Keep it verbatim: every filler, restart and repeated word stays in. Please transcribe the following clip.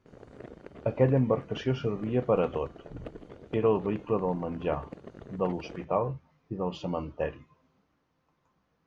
Aquella embarcació servia per a tot: era el vehicle del menjar, de l'hospital i del cementeri.